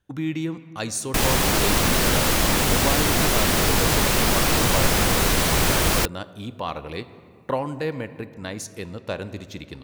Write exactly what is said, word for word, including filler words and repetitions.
Rubidium isotope പ്പെടുന്ന ഈ പാറകളെ ട്രോണ്ടെമെട്രിക് nice എന്ന് തരംതിരിച്ചിരിക്കുന്നു.